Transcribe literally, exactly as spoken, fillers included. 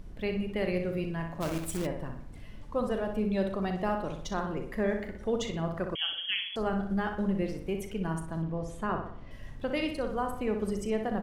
Predните редови на коалицијата. Конзервативниот коментатор Чарли Кирк почина откако на универзитетски настан во САД. Пратеници од власти и опозицијата на